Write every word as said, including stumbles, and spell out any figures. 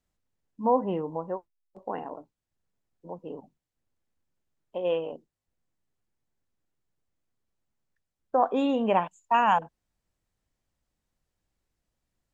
Morreu, morreu com ela. Morreu. É, só- e engraçado,